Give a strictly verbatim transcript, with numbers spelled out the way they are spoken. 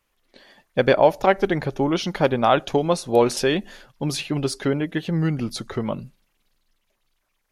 Er beauftragte den katholischen Kardinal Thomas Wolsey, um sich um das königliche Mündel zu kümmern.